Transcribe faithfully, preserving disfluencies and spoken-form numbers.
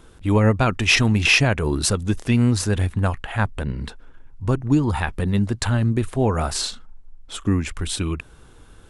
You are about to show me shadows of the things that have not happened, but will happen in the time before us, Scrooge pursued.